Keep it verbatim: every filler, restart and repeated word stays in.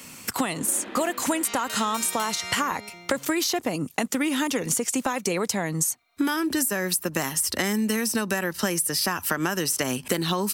Quince. Go to quince.com slash pack for free shipping and three sixty-five day returns. Mom deserves the best, and there's no better place to shop for Mother's Day than Whole